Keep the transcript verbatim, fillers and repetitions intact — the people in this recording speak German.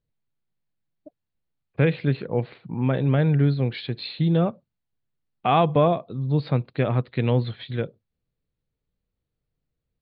Tatsächlich auf mein, in meinen Lösungen steht China, aber Russland ge- hat genauso viele.